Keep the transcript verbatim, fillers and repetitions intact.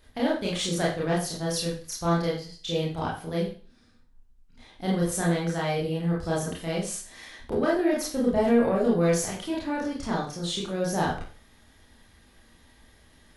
I don't think she's like the rest of us, responded Jane thoughtfully, and with some anxiety in her pleasant face. But whether it's for the better or the worse, I can't hardly tell till she grows up.